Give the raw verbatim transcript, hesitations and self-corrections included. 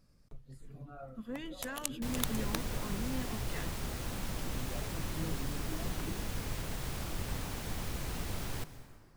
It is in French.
Rue Georges Muriot au numéro quatre.